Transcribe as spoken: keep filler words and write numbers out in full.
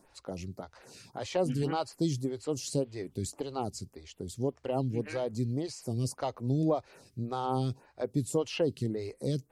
скажем так. А сейчас двенадцать тысяч девятьсот шестьдесят девять, то есть тринадцать тысяч. То есть вот прям вот за один месяц она скакнула на пятьсот шекелей. Это